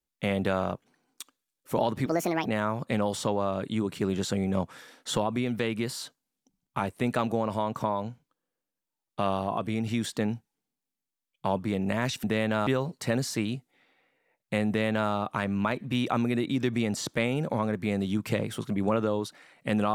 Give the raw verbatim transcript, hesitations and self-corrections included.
And uh, for all the people listening right now, and also uh, you, Akili, just so you know. So I'll be in Vegas. I think I'm going to Hong Kong. Uh, I'll be in Houston. I'll be in Nashville, then uh, Tennessee. And then uh, I might be, I'm going to either be in Spain or I'm going to be in the U K. So it's going to be one of those. And then I'll